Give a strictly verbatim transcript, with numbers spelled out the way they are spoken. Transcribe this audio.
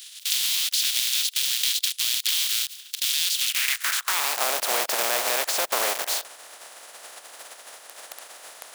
On its way to the magnetic separators.